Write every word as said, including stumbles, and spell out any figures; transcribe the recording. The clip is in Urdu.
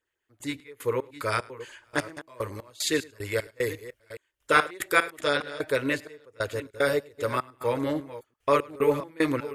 کے فروغ کا اہم اور مؤثر ذریعہ ہے۔ تاریخ کا مطالعہ کرنے سے پتہ چلتا ہے کہ تمام قوموں اور گروہوں میں